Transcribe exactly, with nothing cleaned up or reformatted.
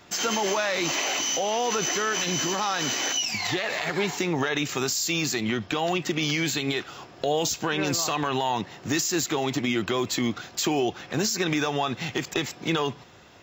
them away all the dirt and grime. Get everything ready for the season. You're going to be using it all spring and summer long. This is going to be your go-to tool, and this is going to be the one if, if you know,